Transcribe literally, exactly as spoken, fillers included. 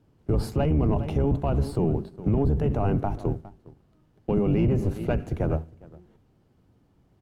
Your slain were not killed by the sword, nor did they die in battle, or your leaders have fled together.